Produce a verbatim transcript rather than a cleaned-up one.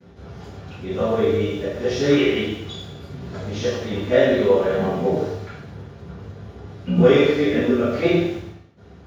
بدوره التشريعي بشكل كامل وغير منقوص، ويكفي أن نؤكد